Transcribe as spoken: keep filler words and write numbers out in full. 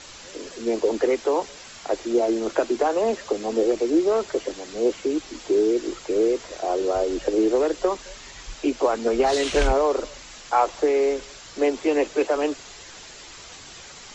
Y en concreto, aquí hay unos capitanes con nombres y apellidos, que son Messi, Piqué, Busquets, Alba y Sergi Roberto, y cuando ya el entrenador hace mención expresamente